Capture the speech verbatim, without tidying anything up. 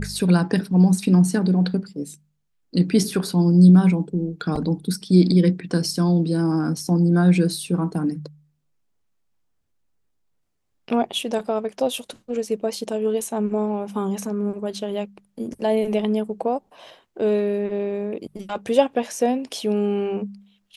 sur la performance financière de l'entreprise. Et puis sur son image en tout cas, donc tout ce qui est e-réputation ou bien son image sur Internet. Ouais, je suis d'accord avec toi. Surtout, je sais pas si tu as vu récemment, euh, enfin récemment, on va dire il y a l'année dernière ou quoi, euh, il y a plusieurs personnes qui ont